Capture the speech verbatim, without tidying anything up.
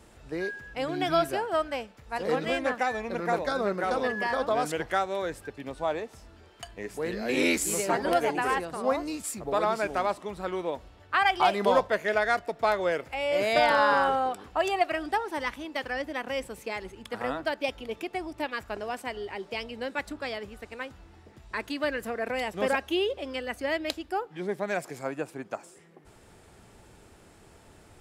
de ¿En un negocio? Vida. ¿Dónde? En un mercado, en un mercado. En el mercado, en el mercado, en el mercado Tabasco. En el mercado, este, Pino Suárez. Este, buenísimo. Saludos de Tabasco. Buenísimo. A toda la banda de Tabasco, un saludo. Ahora le... ¡Ánimo! Puro Peje Lagarto Power. ¡Eso! Oye, le preguntamos a la gente a través de las redes sociales y te Ajá. pregunto a ti, Aquiles, ¿qué te gusta más cuando vas al, al tianguis? No en Pachuca, ya dijiste que no hay. Aquí, bueno, el sobre ruedas. No, pero o sea, aquí, en la Ciudad de México... Yo soy fan de las quesadillas fritas.